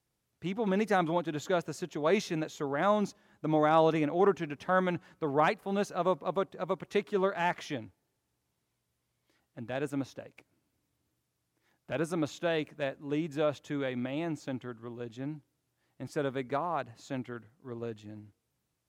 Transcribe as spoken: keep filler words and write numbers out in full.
People many times want to discuss the situation that surrounds the morality in order to determine the rightfulness of a, of a, of a particular action. And that is a mistake. That is a mistake that leads us to a man-centered religion instead of a God-centered religion.